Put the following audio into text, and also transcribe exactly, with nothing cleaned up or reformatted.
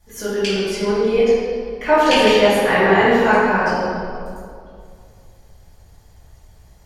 zur Revolution geht, kauft er sich erst einmal eine Fahrkarte.